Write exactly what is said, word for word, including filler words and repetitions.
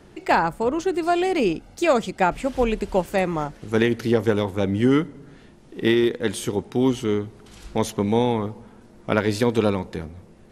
Αφορούσε τη Βαλερή και όχι κάποιο πολιτικό θέμα. Valérie Trierweiler va mieux et elle se repose en ce moment à la résidence de la Lanterne.